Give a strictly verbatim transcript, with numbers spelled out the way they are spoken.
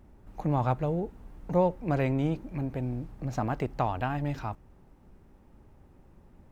คุณหมอครับแล้วโรคมะเร็งนี้มันเป็นมันสามารถติดต่อได้ไหมครับ